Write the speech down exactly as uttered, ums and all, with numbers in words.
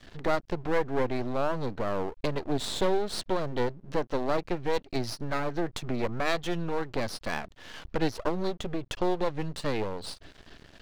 got the bread ready long ago, and it was so splendid that the like of it is neither to be imagined nor guessed at, but is only to be told of in tales.